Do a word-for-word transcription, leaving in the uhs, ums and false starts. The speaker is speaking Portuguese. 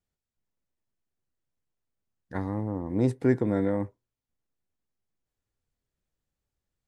Ah, me explica melhor.